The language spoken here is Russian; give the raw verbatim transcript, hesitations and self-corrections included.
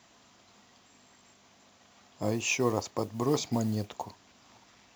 а еще раз подбрось монетку